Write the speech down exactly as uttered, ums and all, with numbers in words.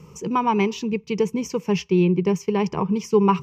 es immer mal Menschen gibt, die das nicht so verstehen, die das vielleicht auch nicht so machen